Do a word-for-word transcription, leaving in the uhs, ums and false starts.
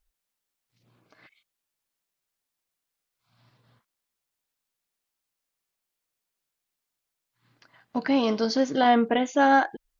Ok, entonces la empresa